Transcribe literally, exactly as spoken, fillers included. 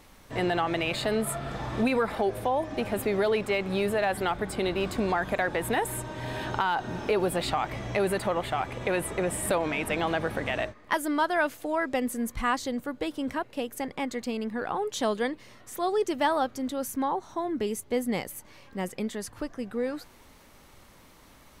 In the nominations, we were hopeful because we really did use it as an opportunity to market our business. Uh, it was a shock. It was a total shock. It was, it was so amazing. I'll never forget it. As a mother of four, Benson's passion for baking cupcakes and entertaining her own children slowly developed into a small home-based business. And as interest quickly grew,